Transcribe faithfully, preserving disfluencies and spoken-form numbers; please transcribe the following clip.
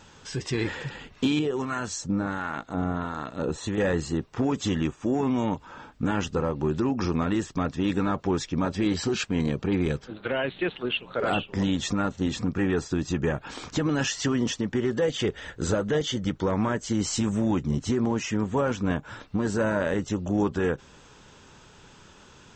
И у нас на а, связи по телефону наш дорогой друг, журналист Матвей Гонопольский. Матвей, слышишь меня? Привет. Здрасте, слышу, хорошо. Отлично, отлично, приветствую тебя. Тема нашей сегодняшней передачи – задачи дипломатии сегодня. Тема очень важная. Мы за эти годы